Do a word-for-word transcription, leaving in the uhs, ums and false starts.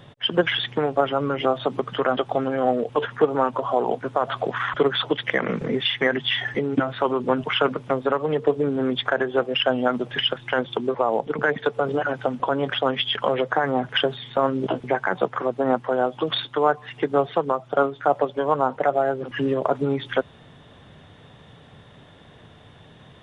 Przede wszystkim uważamy, że osoby, które dokonują pod wpływem alkoholu wypadków, których skutkiem jest śmierć innej osoby bądź uszczerbek na zdrowiu, nie powinny mieć kary zawieszenia, jak dotychczas często bywało. Druga istotna zmiana to konieczność orzekania przez sąd zakazu prowadzenia pojazdu w sytuacji, kiedy osoba, która została pozbawiona prawa jazdy w administracji,